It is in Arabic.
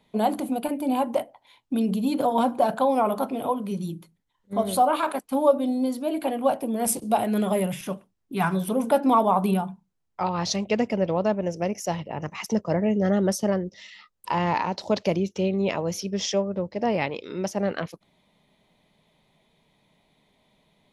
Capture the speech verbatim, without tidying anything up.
نقلت في مكان تاني هبدأ من جديد، او هبدأ اكون علاقات من اول جديد. امم. فبصراحة كانت هو بالنسبة لي كان الوقت المناسب بقى ان انا اغير الشغل، يعني الظروف جت مع بعضيها. اه، عشان كده كان الوضع بالنسبة لك سهل. انا بحس ان قرار ان انا مثلا آه، ادخل كارير تاني او اسيب الشغل وكده، يعني مثلا انا